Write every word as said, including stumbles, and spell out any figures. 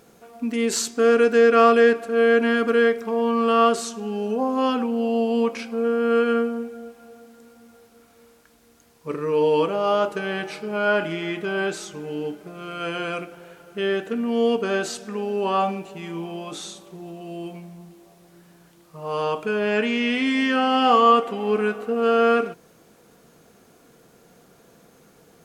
disperderà le tenebre con la sua luce. Rorate celide super, et nubes pluant iustum, aperiatur terra.